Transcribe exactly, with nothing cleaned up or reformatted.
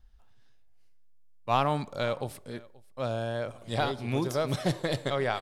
Waarom, uh, of, uh, of uh, ja, moet, we, oh ja,